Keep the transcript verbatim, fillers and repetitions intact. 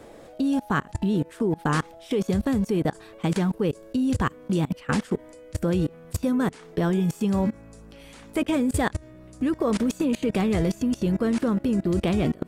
依法予以处罚，涉嫌犯罪的还将会依法立案查处，所以千万不要任性哦。再看一下，如果不幸是感染了新型冠状病毒感染的